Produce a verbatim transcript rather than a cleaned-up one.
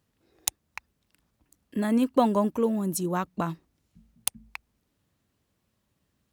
Nani kpongong klong onji wakpa.